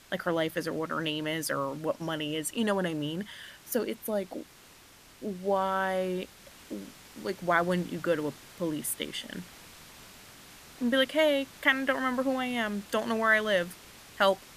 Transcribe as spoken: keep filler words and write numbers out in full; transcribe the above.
like her life is or what her name is or what money is. You know what I mean? So it's like, why, like, why wouldn't you go to a police station and be like, hey, kind of don't remember who I am, don't know where I live, help.